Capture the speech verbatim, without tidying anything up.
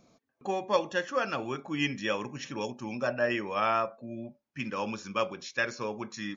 Ko pautachiwana hwekuindia uri kutyirwa kuti ungadaiwa kupindawo muzimbabwe tichitarisawo kuti